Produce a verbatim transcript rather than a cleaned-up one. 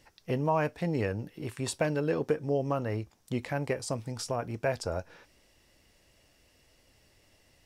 In my opinion, if you spend a little bit more money, you can get something slightly better.